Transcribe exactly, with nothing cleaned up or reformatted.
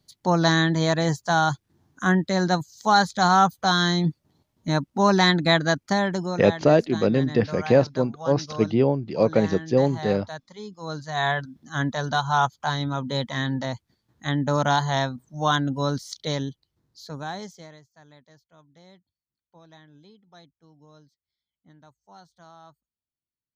Poland. Here is the until the first half time. Yeah, Poland get the third goal. Derzeit übernimmt der Verkehrsbund Ostregion die Organisation der three goals at until the half time update, and uh, Andorra have one goal still. So guys, here is the latest update. Poland lead by two goals in the first half.